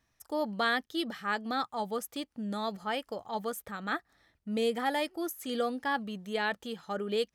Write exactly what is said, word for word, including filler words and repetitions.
को बाँकी भागमा अवस्थित नभएको अवस्थामा मेघालयको सिलोङका विद्यार्थीहरूले